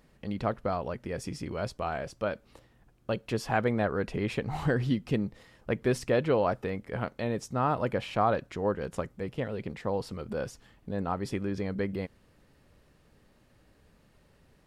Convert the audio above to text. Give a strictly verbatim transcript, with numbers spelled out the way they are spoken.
and you talked about like the S E C West bias, but like just having that rotation where you can like this schedule, I think, uh, and it's not like a shot at Georgia. It's like they can't really control some of this. And then obviously losing a big game.